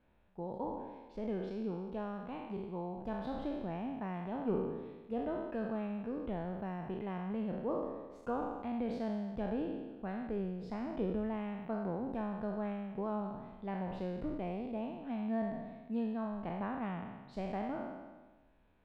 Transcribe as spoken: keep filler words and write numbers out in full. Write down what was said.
của Úc sẽ được sử dụng cho các dịch vụ chăm sóc sức khỏe và giáo dục. Giám đốc Cơ quan Cứu trợ và Việc làm Liên Hợp Quốc Scott Anderson cho biết khoản tiền sáu triệu đô la phân bổ cho cơ quan của ông là một sự thúc đẩy đáng hoan nghênh, nhưng ông cảnh báo rằng sẽ phải mất